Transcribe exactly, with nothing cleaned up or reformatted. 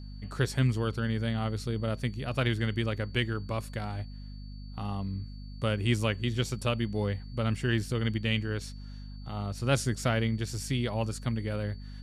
Chris Hemsworth or anything, obviously, but I think he, I thought he was going to be like a bigger buff guy. Um, but he's like he's just a tubby boy, but I'm sure he's still going to be dangerous. Uh, so that's exciting just to see all this come together.